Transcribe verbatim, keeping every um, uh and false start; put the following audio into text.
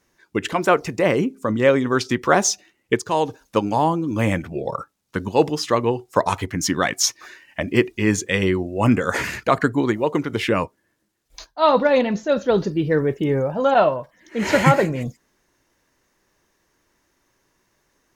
which comes out today from Yale University Press. It's called The Long Land War, The Global Struggle for Occupancy Rights. And it is a wonder. Doctor Guly, welcome to the show. Oh, Brian, I'm so thrilled to be here with you. Hello. Thanks for having me.